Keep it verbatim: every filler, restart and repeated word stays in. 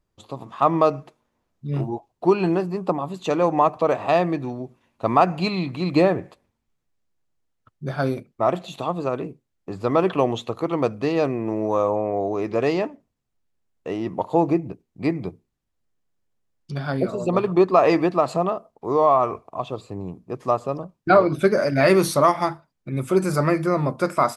مصطفى محمد، مم. وكل الناس دي انت ما حافظتش عليها، ومعاك طارق حامد، وكان معاك جيل جيل جامد، دي حقيقة. ما عرفتش تحافظ عليه. الزمالك لو مستقر ماديا و... واداريا يبقى قوي جدا جدا. دي بس حقيقة الزمالك والله. بيطلع ايه؟ بيطلع سنه ويقع عشر سنين، يطلع سنه لا، ويقع. الفكرة اللعيب الصراحة إن فرقة الزمالك دي لما بتطلع